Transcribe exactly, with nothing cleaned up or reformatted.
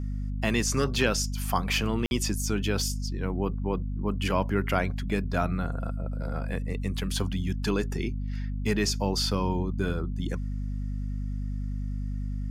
And it's not just functional needs; it's not just, you know, what what what job you're trying to get done uh, uh, in terms of the utility. It is also the the